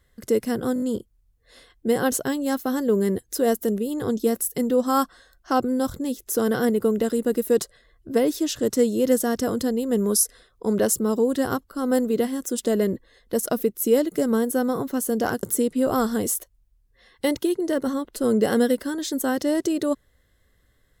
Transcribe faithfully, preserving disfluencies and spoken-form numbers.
sagte Kan'Oni. Mehr als ein Jahr Verhandlungen, zuerst in Wien und jetzt in Doha, haben noch nicht zu einer Einigung darüber geführt, welche Schritte jede Seite unternehmen muss, um das marode Abkommen wiederherzustellen, das offiziell gemeinsame umfassende C P O A heißt. Entgegen der Behauptung der amerikanischen Seite, die Doha